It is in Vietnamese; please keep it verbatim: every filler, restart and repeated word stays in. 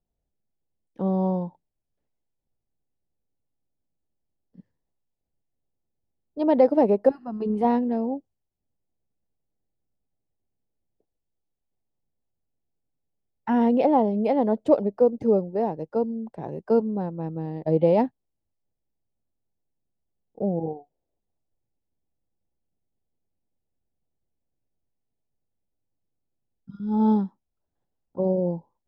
Ồ. Nhưng mà đây có phải cái cơm mà mình rang đâu. À, nghĩa là nghĩa là nó trộn với cơm thường với cả cái cơm cả cái cơm mà mà mà ấy đấy á. Ồ. À. Ồ.